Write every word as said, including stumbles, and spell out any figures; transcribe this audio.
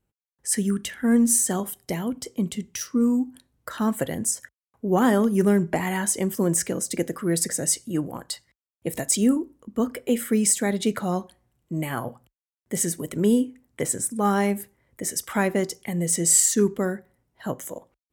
So you turn self-doubt into true confidence while you learn badass influence skills to get the career success you want. If that's you, book a free strategy call now. This is with me, this is live, this is private, and this is super helpful.